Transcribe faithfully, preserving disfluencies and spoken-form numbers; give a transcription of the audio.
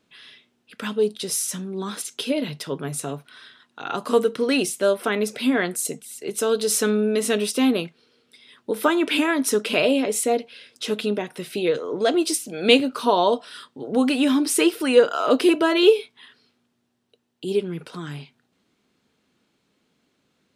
He probably just some lost kid, I told myself. I'll call the police. They'll find his parents. It's, it's all just some misunderstanding. We'll find your parents, okay? I said, choking back the fear. Let me just make a call. We'll get you home safely, okay, buddy? He didn't reply.